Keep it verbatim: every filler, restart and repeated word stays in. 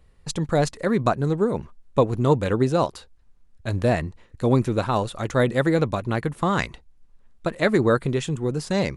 and pressed every button in the room, but with no better result. And then, going through the house, I tried every other button I could find. But everywhere conditions were the same.